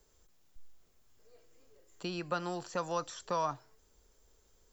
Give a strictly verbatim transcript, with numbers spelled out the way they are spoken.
ты ебанулся вот что